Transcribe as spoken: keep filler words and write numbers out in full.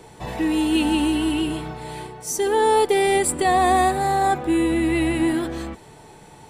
Puis ce destin pur